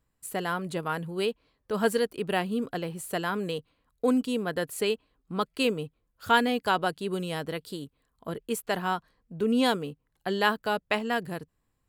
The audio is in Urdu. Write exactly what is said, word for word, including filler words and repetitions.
سلام جوان ہوئے تو حضرت ابراہیم علیہ السلام نے ان کی مدد سے مکے میں خانہ کعبہ کی بنیاد رکھی اور اس طرح دنیا میں اللہ کا پہلا گھر